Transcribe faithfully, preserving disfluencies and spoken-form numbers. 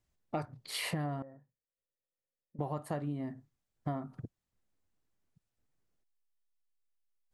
अच्छा। बहुत सारी हैं। हाँ।